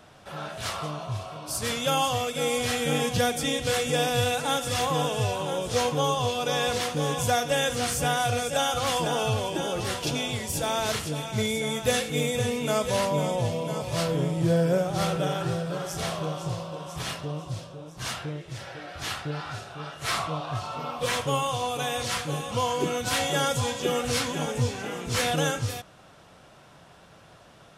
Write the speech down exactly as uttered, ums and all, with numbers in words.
سیاهی کتیبه عذاب دوباره زده رو سر درام کی سر میده این نوا حی علی دوباره موجی از جنون گرفت